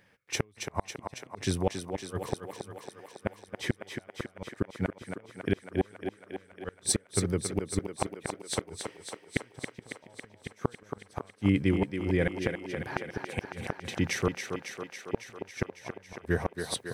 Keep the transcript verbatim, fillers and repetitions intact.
which is what is what is what is what is the the the the Detroit your your